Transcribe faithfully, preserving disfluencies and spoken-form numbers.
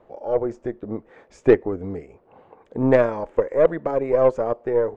will always stick to stick with me. Now, for everybody else out there